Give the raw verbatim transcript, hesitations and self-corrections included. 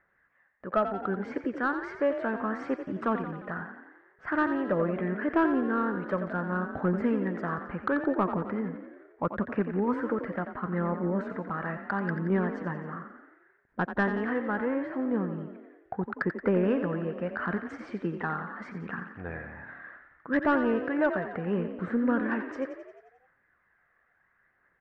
누가복음 십이 장 십일 절과 십이 절입니다. 사람이 너희를 회당이나 위정자나 권세 있는 자 앞에 끌고 가거든 어떻게 무엇으로 대답하며 무엇으로 말할까 염려하지 말라. 마땅히 할 말을 성령이 곧 그때에 너희에게 가르치시리라 하시니라. 네. 회당에 끌려갈 때에 무슨 말을 할지